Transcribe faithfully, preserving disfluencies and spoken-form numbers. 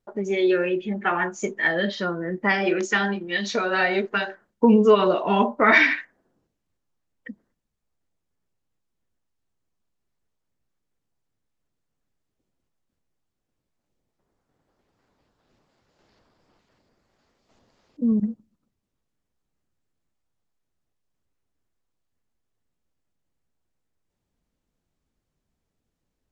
自己有一天早上起来的时候，能在邮箱里面收到一份工作的 offer。嗯，